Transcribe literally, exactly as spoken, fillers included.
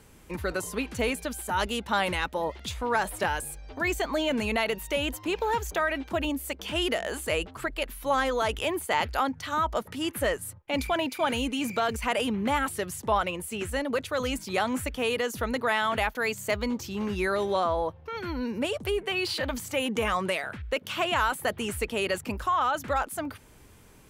For the sweet taste of soggy pineapple, trust us. Recently in the United States, people have started putting cicadas, a cricket fly-like insect, on top of pizzas. In twenty twenty, these bugs had a massive spawning season, which released young cicadas from the ground after a seventeen-year lull. Hmm, maybe they should have stayed down there. The chaos that these cicadas can cause brought some